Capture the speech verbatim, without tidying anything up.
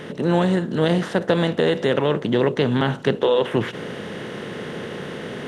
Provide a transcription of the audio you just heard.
no es, no es exactamente de terror, que yo creo que es más que todo sus